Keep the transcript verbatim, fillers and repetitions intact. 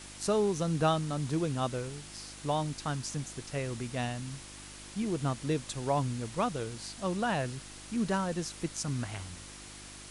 Souls undone, undoing others, long time since the tale began. You would not live to wrong your brothers, O lad, you died as fits a man.